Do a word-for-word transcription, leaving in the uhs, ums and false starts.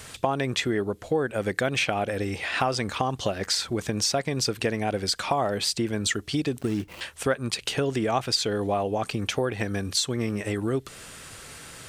Responding to a report of a gunshot at a housing complex, within seconds of getting out of his car, Stevens repeatedly threatened to kill the officer while walking toward him and swinging a rope.